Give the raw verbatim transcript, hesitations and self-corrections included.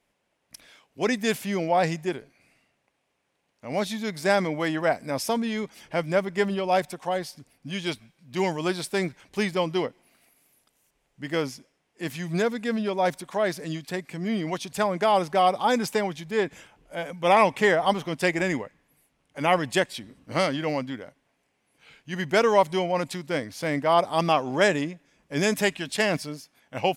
what he did for you and why he did it. I want you to examine where you're at. Now, some of you have never given your life to Christ. You're just doing religious things. Please don't do it. Because if you've never given your life to Christ and you take communion, what you're telling God is, God, I understand what you did, uh, but I don't care. I'm just going to take it anyway. And I reject you. Uh-huh, you don't want to do that. You'd be better off doing one or two things, saying, God, I'm not ready, and then take your chances and hope